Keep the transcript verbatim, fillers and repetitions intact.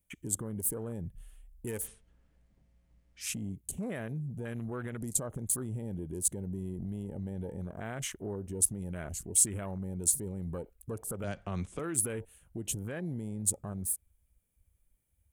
is going to fill in. If she can, then we're going to be talking three-handed. It's going to be me, Amanda, and Ash, or just me and Ash. We'll see how Amanda's feeling, but look for that on Thursday, which then means on